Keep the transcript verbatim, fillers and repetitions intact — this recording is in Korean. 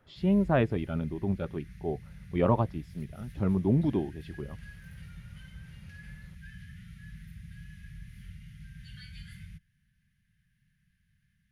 시행사에서 일하는 노동자도 있고 뭐 여러 가지 있습니다. 젊은 농부도 계시고요.